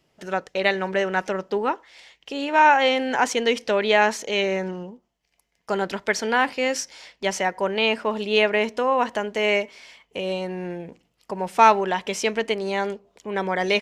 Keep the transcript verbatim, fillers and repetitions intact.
era el nombre de una tortuga que iba en- haciendo historias en- con otros personajes, ya sea conejos, liebres, todo bastante en- como fábulas que siempre tenían una moraleja.